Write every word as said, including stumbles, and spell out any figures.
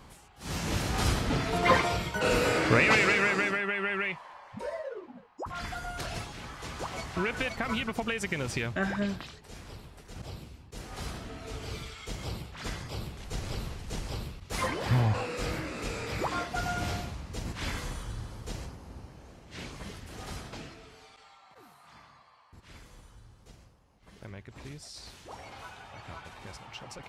Ray, Ray, Ray, Ray, Ray, Ray, Ray, Ray, Ray. Rip it, komm hier, bevor Blaziken ist hier. Aha. Oh. Can I make it, please? I can't make it. There's no chance I